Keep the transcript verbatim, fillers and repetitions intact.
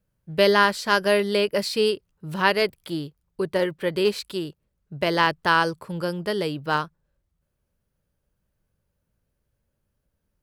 ꯕꯦꯂꯥꯁꯥꯒꯔ ꯂꯦꯛ ꯑꯁꯤ ꯚꯥꯔꯠꯀꯤ ꯎꯠꯇꯔ ꯄ꯭ꯔꯗꯦꯁꯀꯤ ꯕꯦꯂꯥꯇꯥꯜ ꯈꯨꯡꯒꯪꯗ ꯂꯩꯕ